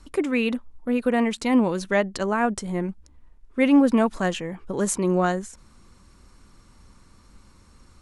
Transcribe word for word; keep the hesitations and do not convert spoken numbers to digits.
He could read, or he could understand what was read aloud to him. Reading was no pleasure, but listening was.